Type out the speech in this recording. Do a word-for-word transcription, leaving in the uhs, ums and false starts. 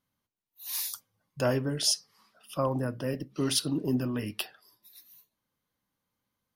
Divers found a dead person in the lake.